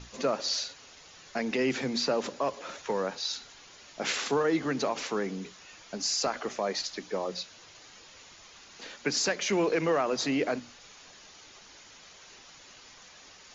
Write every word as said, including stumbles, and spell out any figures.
us and gave himself up for us, a fragrant offering and sacrifice to God. But sexual immorality and